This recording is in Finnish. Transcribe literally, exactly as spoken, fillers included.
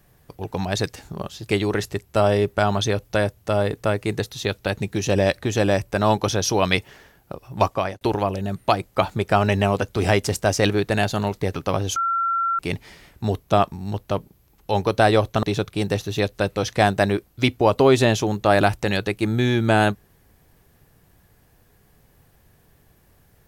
ulkomaiset juristit tai pääomasijoittajat tai, tai kiinteistösijoittajat niin kyselee, kyselee, että no onko se Suomi vakaa ja turvallinen paikka, mikä on ennen otettu ihan itsestäänselvyytenä ja se on ollut tietyllä tavalla se Suomikin, mutta, mutta onko tämä johtanut isot kiinteistösijoittajat, olisi kääntänyt vipua toiseen suuntaan ja lähtenyt jotenkin myymään